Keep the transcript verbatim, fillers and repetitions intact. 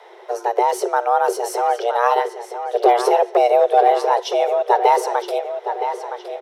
Na décima nona sessão ordinária do terceiro período legislativo da décima quinta